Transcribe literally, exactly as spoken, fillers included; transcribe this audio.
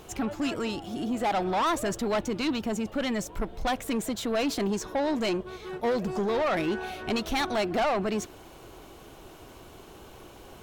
It's completely, he's at a loss as to what to do because he's put in this perplexing situation. He's holding Old Glory, and he can't let go, but he's